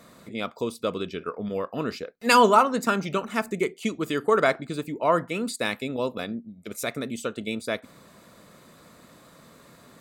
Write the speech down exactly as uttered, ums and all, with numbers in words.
picking up close to double digit or more ownership. Now, a lot of the times you don't have to get cute with your quarterback, because if you are game stacking, well, then the second that you start to game stack